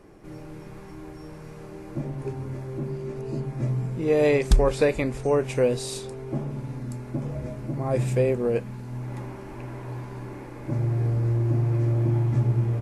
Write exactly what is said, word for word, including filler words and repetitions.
Yay, Forsaken Fortress. My favorite.